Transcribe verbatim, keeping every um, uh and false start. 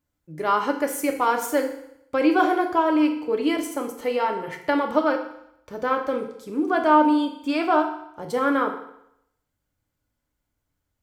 ग्राहकस्य parcel परिवहनकाले courier संस्थया नष्टम् अभवत् तदा तं किं वदामीत्येव अजानाम्।